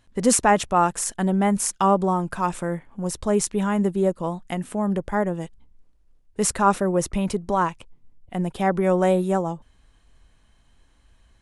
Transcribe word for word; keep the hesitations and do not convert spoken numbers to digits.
The dispatch box, an immense oblong coffer, was placed behind the vehicle and formed a part of it. This coffer was painted black, and the cabriolet yellow.